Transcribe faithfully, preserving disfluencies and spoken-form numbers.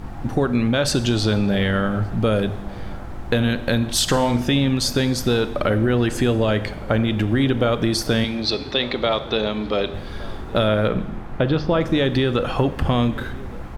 important messages in there, but and and strong themes, things that I really feel like I need to read about these things and think about them. But uh, I just like the idea that Hope Punk